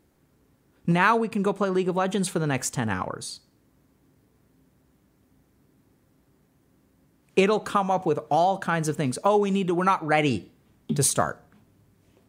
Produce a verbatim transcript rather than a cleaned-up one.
Now we can go play League of Legends for the next ten hours. It'll come up with all kinds of things. Oh, we need to, we're not ready to start.